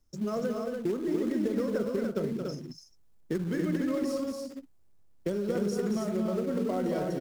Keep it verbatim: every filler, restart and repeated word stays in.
knowledge only if they know the film titles. Everybody knows. Ellar cinema